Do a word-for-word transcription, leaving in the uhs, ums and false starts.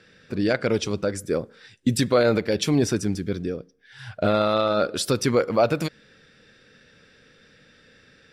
Я, короче, вот так сделал. И типа она такая, что мне с этим теперь делать? А, что типа от этого...